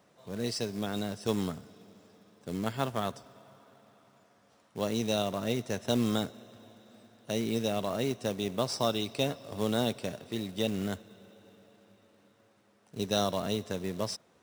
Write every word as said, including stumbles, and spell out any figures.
وليست بمعنى ثم. ثم حرف عطف. وإذا رأيت ثم أي إذا رأيت ببصرك هناك في الجنة. إذا رأيت ببصرك